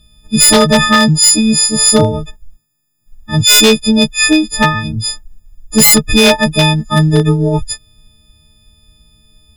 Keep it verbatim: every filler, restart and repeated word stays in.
before the hand sees the sword, and shaking it three times, disappear again under the water.